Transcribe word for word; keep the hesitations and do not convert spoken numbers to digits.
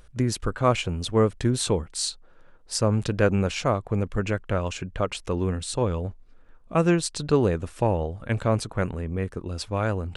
These precautions were of two sorts, some to deaden the shock when the projectile should touch the lunar soil, others to delay the fall and consequently make it less violent.